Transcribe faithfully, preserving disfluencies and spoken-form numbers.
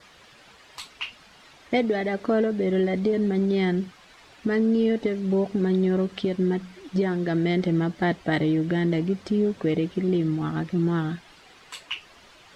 Edward Akol obedo ladit manyien ma ng'iyo textbook ma nyuto kit ma jangamente mapatpat i Uganda gitiyo kwede ki lim mwaka ki mwaka.